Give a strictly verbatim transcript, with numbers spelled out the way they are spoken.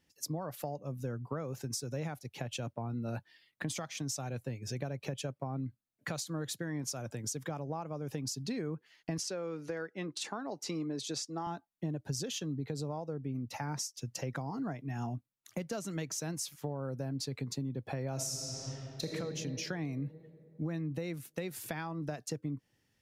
It's more a fault of their growth. And so they have to catch up on the construction side of things. They got to catch up on customer experience side of things. They've got a lot of other things to do. And so their internal team is just not in a position because of all they're being tasked to take on right now. It doesn't make sense for them to continue to pay us to coach and train when they've they've found that tipping.